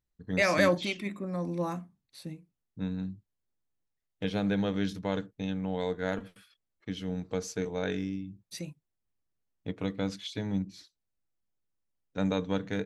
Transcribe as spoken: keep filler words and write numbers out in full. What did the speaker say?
É, é o Conhecidos. típico no de lá, sim. Uhum. Eu já andei uma vez de barco em- no Algarve, fiz um passeio lá e, Sim. e por acaso gostei muito. Andar de barco é,